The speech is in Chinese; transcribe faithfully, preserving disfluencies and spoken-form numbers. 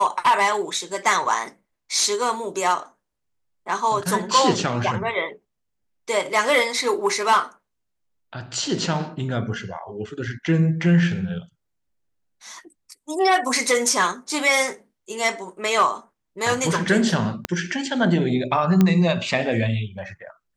二百五十个弹丸，十个目标，然后总共两个人，对，两个人是五十磅。啊，气枪应该不是吧？我说的是真真实的那个。应该不是真枪，这边应该不没有没有啊，那不是种真枪。真枪，不是真枪，那就有一个啊，那那那便宜的原因应该是这样。